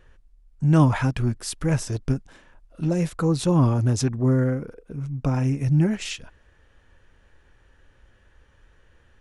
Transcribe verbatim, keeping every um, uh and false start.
know how to express it, but life goes on, as it were, by inertia.